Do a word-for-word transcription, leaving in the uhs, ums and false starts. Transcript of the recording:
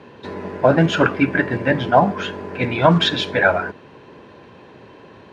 Poden sortir pretendents nous que ni hom s'esperava.